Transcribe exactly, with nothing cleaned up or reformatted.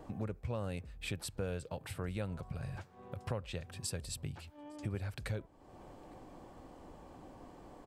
would apply should Spurs opt for a younger player, a project, so to speak, who would have to cope